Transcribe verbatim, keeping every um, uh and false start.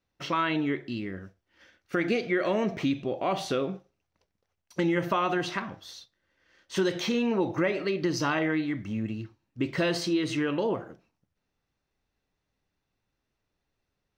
incline your ear. Forget your own people also in your father's house. So the king will greatly desire your beauty, because he is your Lord.